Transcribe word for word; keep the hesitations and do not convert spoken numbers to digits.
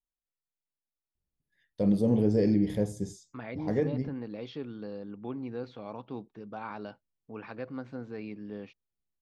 بتاع النظام الغذائي اللي بيخسس مع اني الحاجات سمعت دي. ان العيش ال- البني ده سعراته بتبقى اعلى، والحاجات مثلا زي